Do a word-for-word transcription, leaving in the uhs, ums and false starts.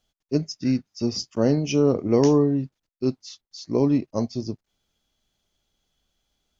Indeed, the stranger lowered it slowly onto the